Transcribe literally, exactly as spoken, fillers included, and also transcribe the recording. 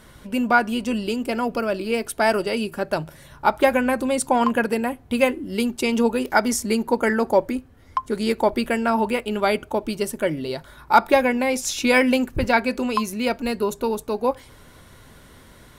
एक दिन बाद ये जो लिंक है ना ऊपर वाली ये एक्सपायर हो जाएगी, ख़त्म। अब क्या करना है तुम्हें, इसको ऑन कर देना है, ठीक है। लिंक चेंज हो गई। अब इस लिंक को कर लो कॉपी, क्योंकि ये कॉपी करना हो गया, इनवाइट कॉपी जैसे कर लिया। अब क्या करना है, इस शेयर लिंक पे जाके तुम इजीली अपने दोस्तों वोस्तों को